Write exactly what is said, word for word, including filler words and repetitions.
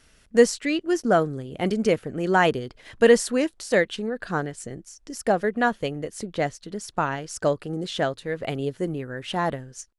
The street was lonely and indifferently lighted, but a swift searching reconnaissance discovered nothing that suggested a spy skulking in the shelter of any of the nearer shadows.